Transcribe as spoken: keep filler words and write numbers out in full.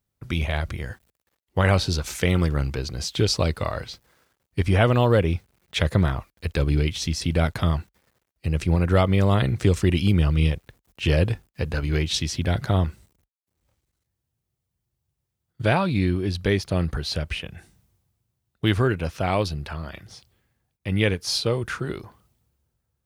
be happier. White House is a family-run business, just like ours. If you haven't already, check them out at W H C C dot com. And if you want to drop me a line, feel free to email me at jed at W H C C dot com. Value is based on perception. We've heard it a thousand times, and yet it's so true.